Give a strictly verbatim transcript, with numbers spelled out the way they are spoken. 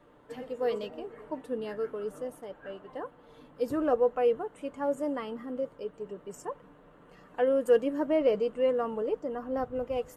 থাকিব এনেকে খুব ধুনিয়াকৈ কৰিছে সাইড পাইকিটা এজোৰ লব পাৰিব three thousand nine hundred eighty rupees আৰু যদি ভাবে ৰেডি টুৱে লম বুলি তেনহলে আপোনালোকে